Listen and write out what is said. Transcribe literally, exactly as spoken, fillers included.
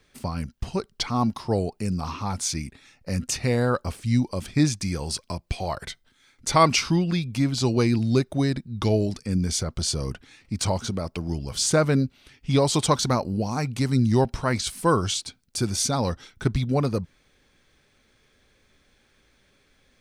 Fine, put Tom Krol in the hot seat and tear a few of his deals apart. Tom truly gives away liquid gold in this episode. He talks about the rule of seven. He also talks about why giving your price first to the seller could be one of the